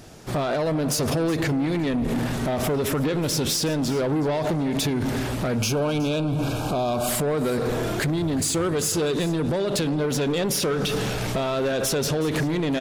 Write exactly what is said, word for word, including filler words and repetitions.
Uh, elements of Holy Communion uh, for the forgiveness of sins. Uh, we welcome you to uh, join in uh, for the communion service. Uh, in your bulletin, there's an insert uh, that says Holy Communion.